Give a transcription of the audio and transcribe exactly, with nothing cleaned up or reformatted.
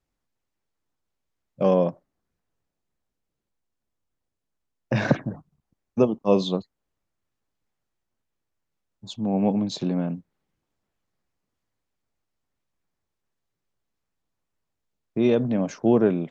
اه. ده بتهزر. اسمه مؤمن سليمان. ايه يا ابني، مشهور